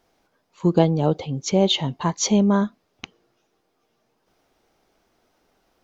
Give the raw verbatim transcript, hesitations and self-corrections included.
附近有停車場泊車嗎